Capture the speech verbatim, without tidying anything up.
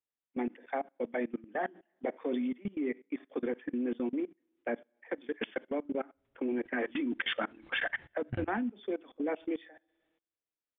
منطقه و بین الملل و کارگیری این قدرت نظامی در حفظ استقلال و تمامیت ارضی او کشور میباشد. به من به صورت خلاص میشه